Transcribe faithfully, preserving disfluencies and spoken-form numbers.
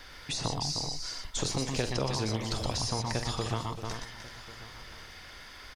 puissance soixante-quatorze mille trois cent quatre-vingts